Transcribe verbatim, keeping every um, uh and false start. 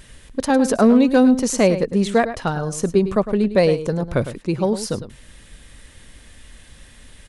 But I was only going to say that these reptiles have been properly bathed and are perfectly wholesome.